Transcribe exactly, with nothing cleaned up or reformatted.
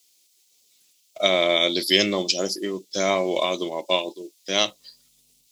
آآ لفيينا ومش عارف إيه وبتاع، وقعدوا مع بعض وبتاع،